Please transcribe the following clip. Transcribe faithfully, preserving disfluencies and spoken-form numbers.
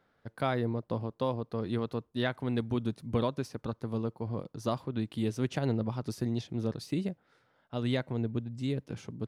Чекаємо того, того, того. І от, от як вони будуть боротися проти Великого Заходу, який є, звичайно, набагато сильнішим за Росію, але як вони будуть діяти, щоб